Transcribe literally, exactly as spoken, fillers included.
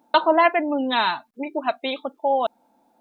แล้วคนแรกเป็นมึงอ่ะนี่กูแฮปปี้โคตร